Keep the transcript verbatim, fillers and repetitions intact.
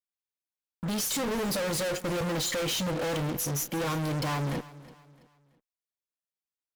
These two rooms are reserved for the administration of ordinances beyond the endowment.